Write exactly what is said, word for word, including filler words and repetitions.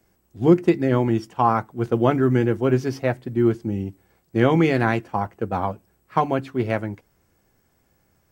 looked at Naomi's talk with the wonderment of, what does this have to do with me? Naomi and I talked about how much we have in common.